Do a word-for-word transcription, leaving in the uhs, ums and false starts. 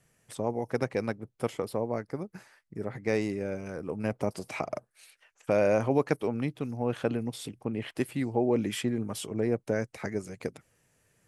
صوابعه كده كأنك بتطرشق صوابعك كده، يروح جاي آه، الأمنية بتاعته تتحقق. فهو كانت أمنيته إن هو يخلي نص الكون يختفي، وهو اللي يشيل المسؤولية بتاعت حاجة زي كده.